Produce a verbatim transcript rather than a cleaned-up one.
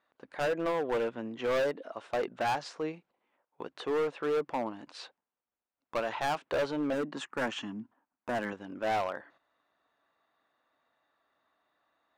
The Cardinal would have enjoyed a fight vastly with two or three opponents, but a half dozen made discretion better than valor.